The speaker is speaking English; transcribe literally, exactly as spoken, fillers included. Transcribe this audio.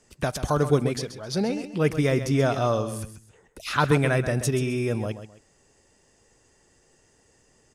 that's part of what makes it resonate. Like the idea of having an identity and like